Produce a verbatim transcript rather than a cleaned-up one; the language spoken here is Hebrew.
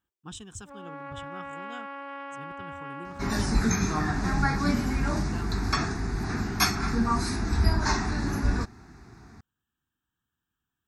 מה שנחשפנו אליו בשנה האחרונה, זה באמת המחוללים החדשים.